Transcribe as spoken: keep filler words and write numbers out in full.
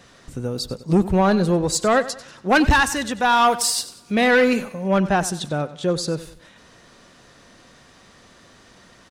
For those, but Luke one is where we'll start. One passage about Mary, one passage about Joseph.